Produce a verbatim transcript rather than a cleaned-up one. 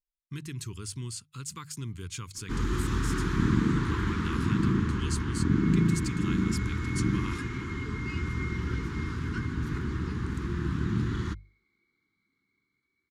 mit dem Tourismus als wachsendem Wirtschaftssektor befasst. Auch beim nachhaltigen Tourismus gibt es die drei Aspekte zu beachten.